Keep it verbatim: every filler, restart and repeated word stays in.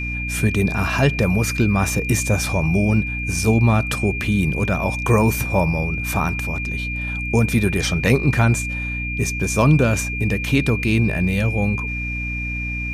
Für den Erhalt der Muskelmasse ist das Hormon Somatropin oder auch Growth Hormone verantwortlich. Und wie du dir schon denken kannst, ist besonders in der ketogenen Ernährung